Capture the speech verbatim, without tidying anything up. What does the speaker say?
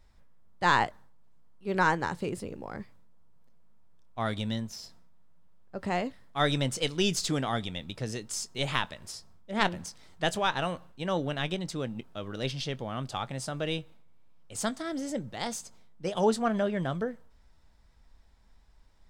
that you're not in that phase anymore? Arguments. Okay. Arguments. It leads to an argument because it's it happens. It happens. Mm-hmm. That's why I don't, you know, when I get into a, a relationship or when I'm talking to somebody, it sometimes isn't best. They always want to know your number.